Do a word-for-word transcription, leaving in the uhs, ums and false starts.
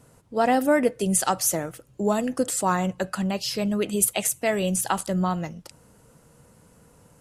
Whatever the things observed, one could find a connection with his experience of the moment.